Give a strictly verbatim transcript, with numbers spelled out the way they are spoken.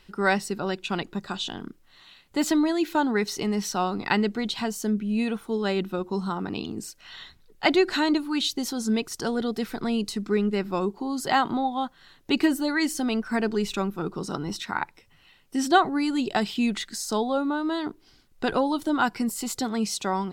aggressive electronic percussion. There's some really fun riffs in this song, and the bridge has some beautiful layered vocal harmonies. I do kind of wish this was mixed a little differently to bring their vocals out more, because there is some incredibly strong vocals on this track. There's not really a huge solo moment, but all of them are consistently strong